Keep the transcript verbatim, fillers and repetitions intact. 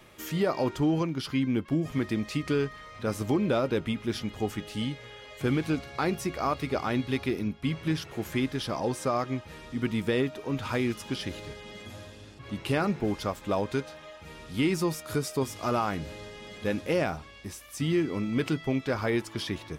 vier Autoren geschriebene Buch mit dem Titel »Das Wunder der biblischen Prophetie« vermittelt einzigartige Einblicke in biblisch-prophetische Aussagen über die Welt- und Heilsgeschichte. Die Kernbotschaft lautet: Jesus Christus allein, denn er ist Ziel und Mittelpunkt der Heilsgeschichte.